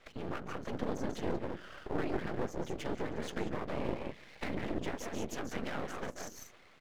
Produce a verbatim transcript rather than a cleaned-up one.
you want something to listen to, or you have listened to children's screen all day, and you just need something else that's